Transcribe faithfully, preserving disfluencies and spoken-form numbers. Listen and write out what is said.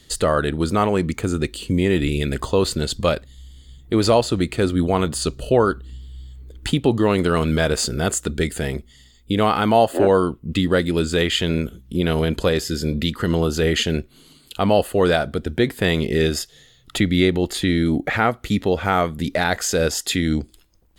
started was not only because of the community and the closeness, but it was also because we wanted to support people growing their own medicine. That's the big thing. You know, I'm all for deregulation, you know, in places and decriminalization. I'm all for that. But the big thing is to be able to have people have the access to